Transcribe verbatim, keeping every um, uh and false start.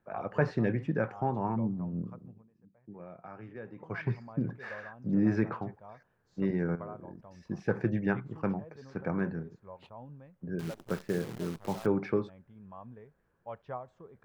Bah, après, c'est une habitude à prendre, hein, mmh, pour, heu, arriver à décrocher les écrans et heu, c'est ça fait du bien vraiment, parce que ça permet de de passer de penser à autre chose.